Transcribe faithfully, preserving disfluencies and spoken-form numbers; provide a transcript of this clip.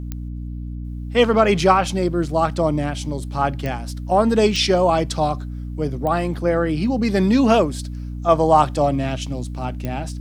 Hey everybody, Josh Neighbors, Locked On Nationals podcast. On today's show, I talk with Ryan Clary. He will be the new host of the Locked On Nationals podcast.